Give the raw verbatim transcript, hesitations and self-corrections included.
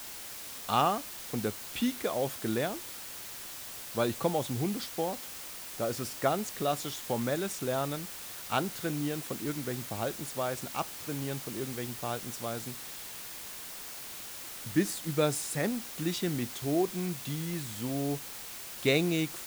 A, von der Pike auf gelernt, weil ich komme aus dem Hundesport. Da ist es ganz klassisch formelles Lernen, Antrainieren von irgendwelchen Verhaltensweisen, Abtrainieren von irgendwelchen Verhaltensweisen, bis über sämtliche Methoden, die so gängig